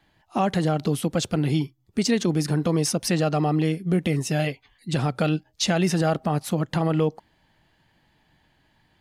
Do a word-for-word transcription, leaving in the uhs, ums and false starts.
आठ हज़ार दो सौ पचपन रही। पिछले चौबीस घंटों में सबसे ज़्यादा मामले ब्रिटेन से आए, जहां कल छियालीस हज़ार पाँच सौ अट्ठावन लोग